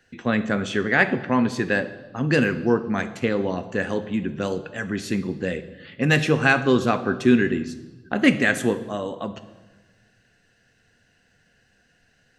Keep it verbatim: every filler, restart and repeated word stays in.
playing time this year. But I can promise you that I'm going to work my tail off to help you develop every single day, and that you'll have those opportunities. I think that's what uh, a